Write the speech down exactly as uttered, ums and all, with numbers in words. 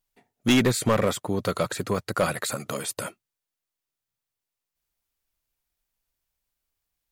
viides marraskuuta kaksituhattakahdeksantoista.